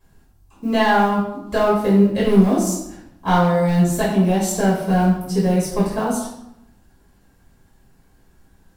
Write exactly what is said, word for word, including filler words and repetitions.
Now, Dagfinn Rimos, our uh, second guest of uh, today's podcast.